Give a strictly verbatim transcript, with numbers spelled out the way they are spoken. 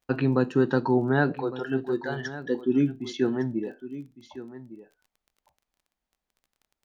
jakin batzuetako umeak gotorlekuetan ezkutaturik bizi omen dira.